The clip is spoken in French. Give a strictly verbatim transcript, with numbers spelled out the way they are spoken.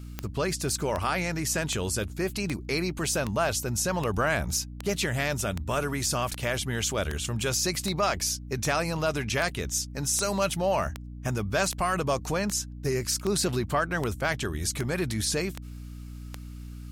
the place to score high-end essentials at fifty to eighty percent less than similar brands. Get your hands on buttery soft cashmere sweaters from just sixty bucks, Italian leather jackets, and so much more. And the best part about Quince, they exclusively partner with factories committed to safe,